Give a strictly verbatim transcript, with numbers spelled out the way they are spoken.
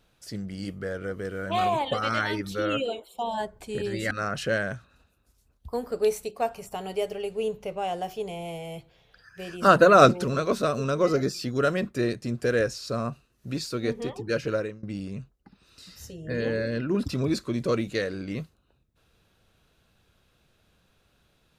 Justin Bieber, per Maroon Eh, lo vedevo five, anch'io, per infatti. Sì. Rihanna, cioè... Comunque questi qua che stanno dietro le quinte, poi alla fine, vedi, Ah, sono tra l'altro, più, una cosa, più una cosa che grandi. sicuramente ti interessa, visto che a te ti Mhm. piace l'R and B, Sì. eh, l'ultimo disco di Tori Kelly,